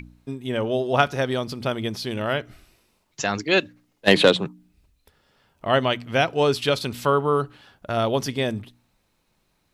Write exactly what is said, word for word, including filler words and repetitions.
you know, we'll we'll have to have you on sometime again soon. All right. Sounds good. Thanks, Justin. All right, Mike. That was Justin Ferber. Uh, once again,